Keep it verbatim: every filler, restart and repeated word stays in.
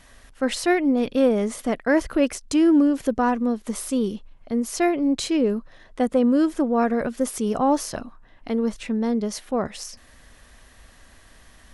For certain it is that earthquakes do move the bottom of the sea, and certain, too, that they move the water of the sea also, and with tremendous force.